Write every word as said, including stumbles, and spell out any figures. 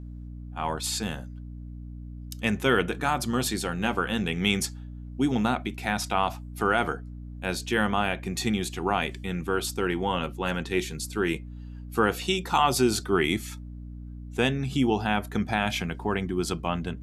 our sin. And third, that God's mercies are never-ending means we will not be cast off forever, as Jeremiah continues to write in verse thirty-one of Lamentations three, "For if he causes grief, then he will have compassion according to his abundant